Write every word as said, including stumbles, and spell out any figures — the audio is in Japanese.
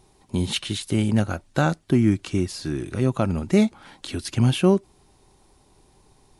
認識していなかったというケースがよくあるので気をつけましょう